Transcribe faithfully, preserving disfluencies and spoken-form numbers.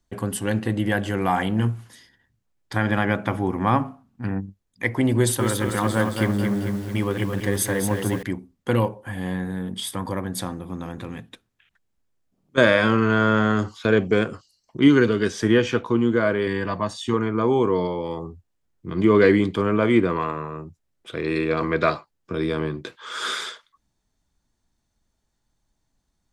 consulente di viaggi online tramite una piattaforma, mm, e quindi questo per esempio è una cosa che mm, mi potrebbe interessare molto di più, però eh, ci sto ancora pensando fondamentalmente. Beh, è un, eh, sarebbe... Io credo che se riesci a coniugare la passione e il lavoro, non dico che hai vinto nella vita, ma sei a metà praticamente.